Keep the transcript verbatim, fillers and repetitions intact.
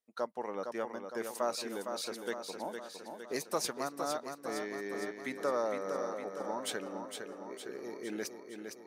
un campo relativamente fácil en ese aspecto, ¿no? Esta semana eh, pinta, pinta, pinta el, el, el, el